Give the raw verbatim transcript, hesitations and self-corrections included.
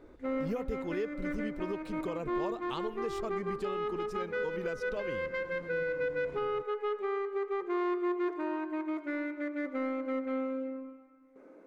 ইয়টে করে পৃথিবী প্রদক্ষিণ করার পর আনন্দের স্বর্গে বিচরণ করেছিলেন অভিলাষ টমি।